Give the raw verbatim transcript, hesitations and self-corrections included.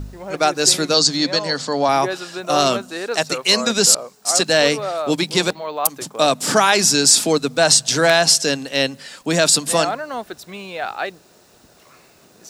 about this for those of you who've been here for a while. Um, at the end of this today, we'll be giving uh, prizes for the best dressed, and, and we have some fun. Yeah, I don't know if it's me. I